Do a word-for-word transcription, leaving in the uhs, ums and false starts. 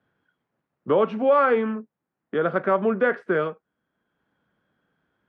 בעוד שבועיים יהיה לך קרב מול דקסטר,